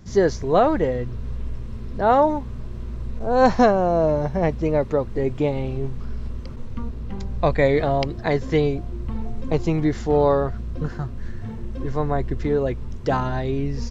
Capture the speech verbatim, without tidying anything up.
Just loaded? No? Uh, I think I broke the game. Okay, um, I think, I think before, before my computer like dies,